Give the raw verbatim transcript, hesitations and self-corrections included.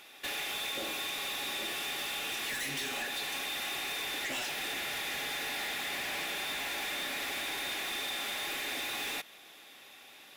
You can do it, trust me.